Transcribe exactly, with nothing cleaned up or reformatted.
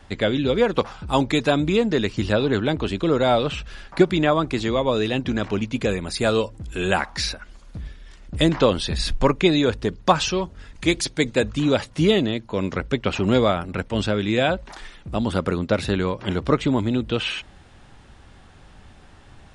de Cabildo Abierto, aunque también de legisladores blancos y colorados que opinaban que llevaba adelante una política demasiado laxa. Entonces, ¿por qué dio este paso? ¿Qué expectativas tiene con respecto a su nueva responsabilidad? Vamos a preguntárselo en los próximos minutos.